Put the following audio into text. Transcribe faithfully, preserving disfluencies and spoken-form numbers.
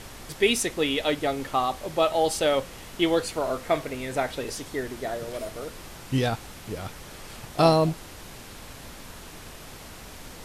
He's basically a young cop, but also he works for our company and is actually a security guy or whatever. Yeah, yeah. Um,